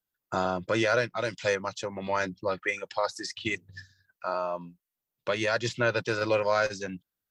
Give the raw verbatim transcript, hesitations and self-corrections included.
Um, but yeah, I don't I don't play it much on my mind, like being a pastor's kid. Um, but yeah, I just know that there's a lot of eyes, and